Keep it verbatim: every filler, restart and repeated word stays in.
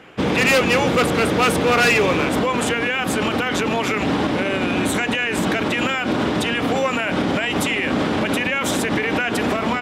Деревня Уховска Спасского района. С помощью авиации мы также можем, э, исходя из координат телефона, найти потерявшихся, передать информацию.